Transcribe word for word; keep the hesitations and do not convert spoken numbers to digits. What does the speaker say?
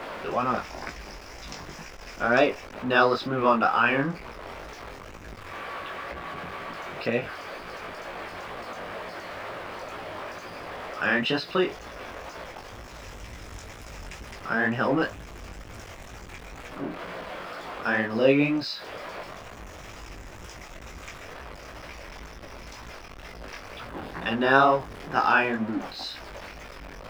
Why not? Alright, now let's move on to iron. Okay. Iron chest plate. Iron helmet. Iron leggings. And now the iron boots.